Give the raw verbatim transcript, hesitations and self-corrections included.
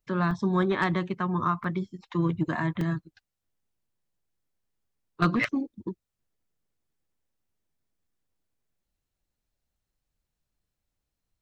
Itulah semuanya ada, kita mau apa di situ juga ada gitu. Bagus sih.